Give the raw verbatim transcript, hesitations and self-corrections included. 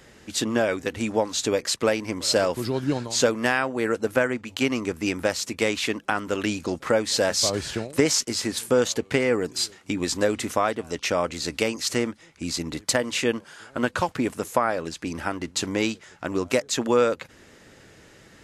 to know that he wants to explain himself. So now we're at the very beginning of the investigation and the legal process. This is his first appearance. He was notified of the charges against him, he's in detention, and a copy of the file has been handed to me, and we'll get to work.